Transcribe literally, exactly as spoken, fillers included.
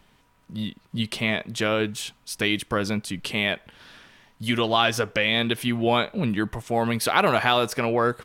you, you can't judge stage presence. You can't utilize a band if you want when you're performing. So I don't know how that's going to work,